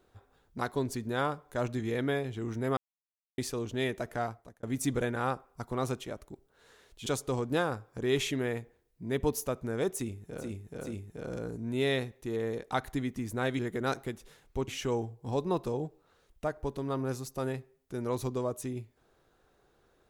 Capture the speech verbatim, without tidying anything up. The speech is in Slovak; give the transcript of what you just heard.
Na konci dňa každý vieme, že už nemá mysel, už nie je taká, taká vycibrená ako na začiatku. Čiže čas toho dňa riešime nepodstatné veci, veci, veci e, nie tie aktivity z najvyššie, keď, keď počíšou hodnotou, tak potom nám nezostane ten rozhodovací